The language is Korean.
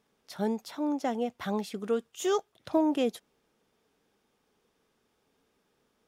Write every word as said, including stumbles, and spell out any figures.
전 청장의 방식으로 쭉 통계해 줘.